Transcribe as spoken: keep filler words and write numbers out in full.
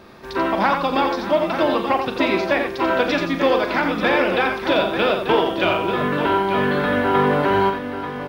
of how Marx's wonderful and proper tea is stepped, but just before the camembert and after the Bordeaux.